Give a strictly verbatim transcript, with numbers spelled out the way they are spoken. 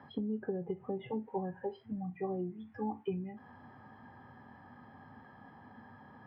estimé que la dépression pourrait facilement durer huit ans et même